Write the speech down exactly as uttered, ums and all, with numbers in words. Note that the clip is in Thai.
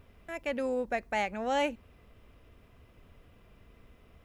หน้าแกดูแปลกๆนะเว้ย